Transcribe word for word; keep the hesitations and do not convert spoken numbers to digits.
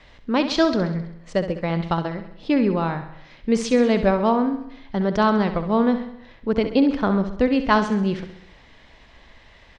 My children, said the grandfather, here you are, Monsieur le Baron and Madame la Baronne, with an income of thirty thousand livres.